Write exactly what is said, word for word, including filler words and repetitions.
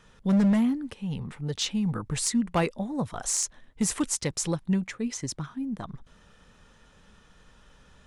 When the man came from the chamber pursued by all of us, his footsteps left no traces behind them.